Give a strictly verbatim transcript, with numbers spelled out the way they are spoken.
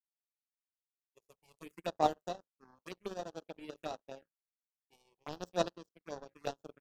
जैसा कि ये तो इसी का पार्ट था। तो देख लो यार, अगर कभी ऐसा आता है कि माइनस वाले केस में क्या होगा, तो ये आंसर